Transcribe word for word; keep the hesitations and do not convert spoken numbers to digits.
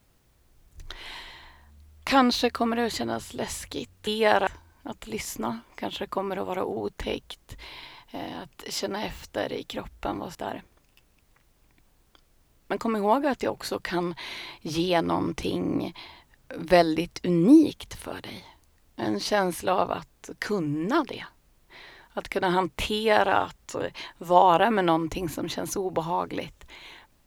Kanske kommer det att kännas läskigt att lyssna. Kanske kommer det att vara otäckt att känna efter i kroppen vad det är. Men kom ihåg att jag också kan ge någonting väldigt unikt för dig. En känsla av att kunna det. Att kunna hantera, att vara med någonting som känns obehagligt.